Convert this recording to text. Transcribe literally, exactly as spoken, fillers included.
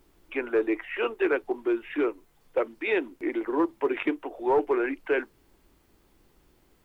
que en la elección de la convención también el rol, por ejemplo, jugado por la lista del